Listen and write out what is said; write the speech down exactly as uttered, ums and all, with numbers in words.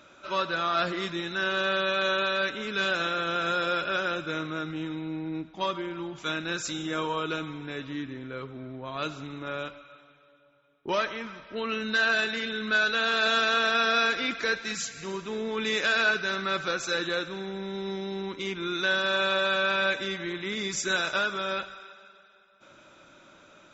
قد عهدنا إلى آدم من قبل فنسي ولم نجد له عزما وإذ قلنا للملائكة اسجدوا لآدم فسجدوا إلا إبليس أبى